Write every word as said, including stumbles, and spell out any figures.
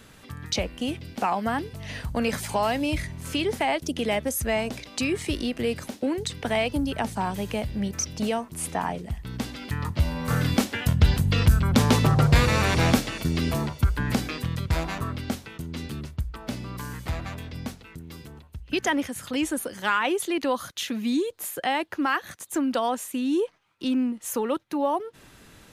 Jackie Baumann und ich freue mich, vielfältige Lebenswege, tiefe Einblicke und prägende Erfahrungen mit dir zu teilen. Heute habe ich ein kleines Reisli durch die Schweiz äh, gemacht, um hier zu sein, in Solothurn.